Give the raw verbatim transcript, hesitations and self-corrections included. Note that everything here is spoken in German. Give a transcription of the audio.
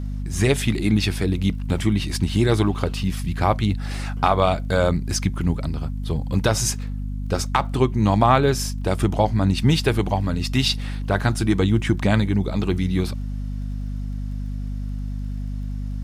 sehr viel ähnliche Fälle gibt. Natürlich ist nicht jeder so lukrativ wie Kapi, aber ähm, es gibt genug andere. So, und das ist das Abdrücken Normales. Dafür braucht man nicht mich, dafür braucht man nicht dich. Da kannst du dir bei YouTube gerne genug andere Videos